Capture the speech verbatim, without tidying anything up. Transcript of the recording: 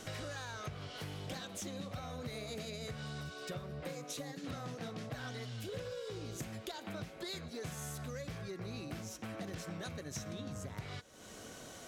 crown, got to own it. Don't bitch and moan about it, please. God forbid you scrape your knees, and it's nothing to sneeze at.